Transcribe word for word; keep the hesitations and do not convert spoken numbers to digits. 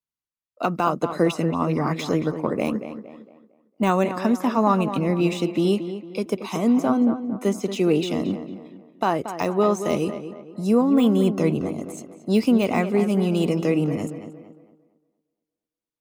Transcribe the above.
about the person while you're actually recording. Now, when it comes to how long an interview should be, it depends on the situation. But I will say, you only need thirty minutes. You can get everything you need in thirty minutes.